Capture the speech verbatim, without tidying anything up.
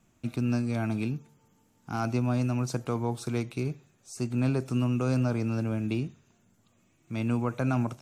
ാണെങ്കിൽ ആദ്യമായി നമ്മൾ set top ബോക്സിലേക്ക് സിഗ്നൽ എത്തുന്നുണ്ടോ എന്നറിയുന്നതിന് വേണ്ടി മെനു ബട്ടൺ അമർത്തി